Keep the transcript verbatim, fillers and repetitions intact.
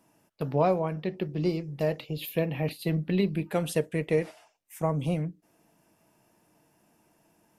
The boy wanted to believe that his friend had simply become separated from him.